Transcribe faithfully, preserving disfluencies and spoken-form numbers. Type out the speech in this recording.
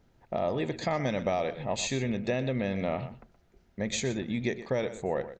uh, leave a comment about it. I'll shoot an addendum and uh, make sure that you get credit for it.